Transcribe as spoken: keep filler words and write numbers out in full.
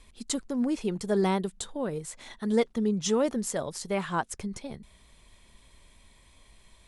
He took them with him to the land of toys and let them enjoy themselves to their heart's content.